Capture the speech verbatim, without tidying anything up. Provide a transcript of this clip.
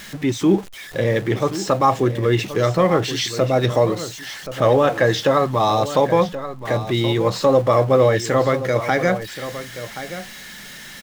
بيسوق آه، بيحط السماعة في ودنه، مش- يعتبر ما بيشيلش السماعة دي خالص. فهو كان اشتغل مع عصابة، كان بيوصلهم بقى، هما لو هيسرقوا بنك أو حاجة